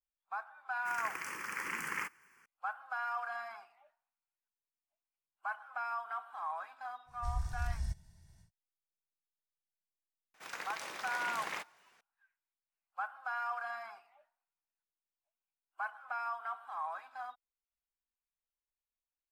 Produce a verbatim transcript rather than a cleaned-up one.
Bánh bao. Bánh bao đây. Bánh bao nóng hổi thơm ngon đây. Bánh bao. Bánh bao đây. Bánh bao nóng hổi thơm